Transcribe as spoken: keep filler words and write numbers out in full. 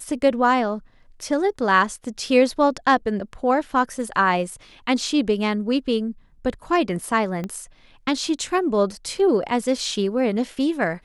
a good while, till at last the tears welled up in the poor fox's eyes, and she began weeping, but quite in silence, and she trembled too as if she were in a fever.